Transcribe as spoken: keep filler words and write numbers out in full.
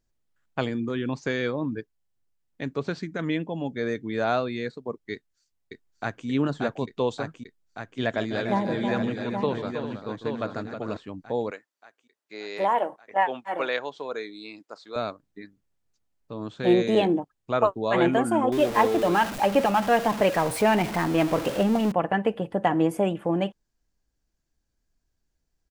saliendo yo no sé de dónde. Entonces sí también como que de cuidado y eso, porque aquí es una ciudad Aquí, costosa aquí, y aquí la calidad de Claro, de vida es muy claro, costosa, entonces bastante población pobre, que claro, es claro. complejo sobrevivir en esta ciudad, ¿me entiendes? Entonces, Entiendo. claro, tú vas a Bueno, ver los entonces hay que, hay que lugares. tomar, hay que tomar todas estas precauciones también, porque es muy importante que esto también se difunda y